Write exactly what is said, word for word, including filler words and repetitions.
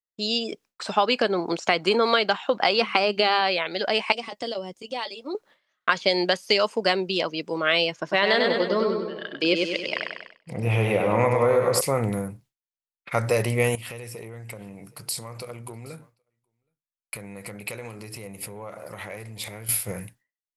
في صحابي كانوا مستعدين إن هُم يضحّوا بأي حاجة، يعملوا أي حاجة حتى لو هتيجي عليهم، عشان بس يقفوا جنبي أو يبقوا معايا، ففعلًا وجودهم بيفرق يعني. دي حقيقة، أنا وأنا صغير أصلًا حد قريب يعني خالي تقريبًا كان كنت سمعته قال جملة كان كان بيكلم والدتي يعني، فهو راح قايل مش عارف